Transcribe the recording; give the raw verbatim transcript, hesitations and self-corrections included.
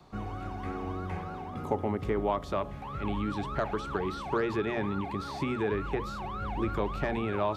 Corporal McKay walks up and he uses pepper spray, sprays it in, and you can see that it hits Liko Kenny, and it also